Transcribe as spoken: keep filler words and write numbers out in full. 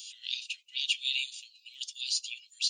After graduating from Northwest University